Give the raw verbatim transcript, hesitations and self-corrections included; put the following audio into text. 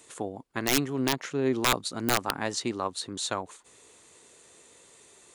For an angel naturally loves another as he loves himself.